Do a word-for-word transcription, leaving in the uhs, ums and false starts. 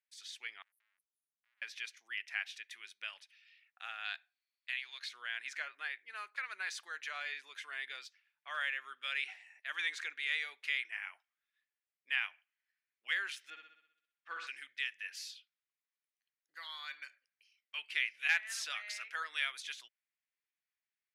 to swing on, has just reattached it to his belt. Uh, and he looks around. He's got, you know, kind of a nice square jaw. He looks around and goes, all right, everybody, everything's going to be A-okay now. Now, where's the person who did this? Gone. Okay, that sucks. Apparently I was just a